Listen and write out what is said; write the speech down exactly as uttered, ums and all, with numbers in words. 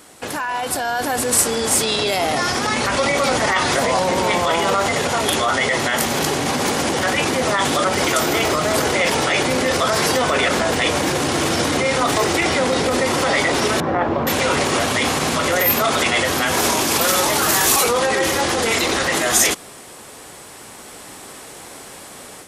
开车，他是司机耶。